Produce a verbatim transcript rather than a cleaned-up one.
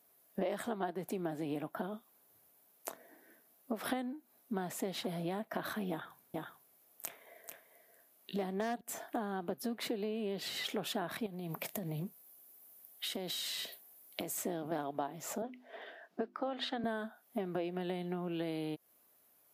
ואיך למדתי מה זה יהיה לו קר? ובכן, מעשה שהיה כך היה. לענת, הבת זוג שלי, יש שלושה אחיינים קטנים, שש, עשר וארבע עשרה, וכל שנה הם באים אלינו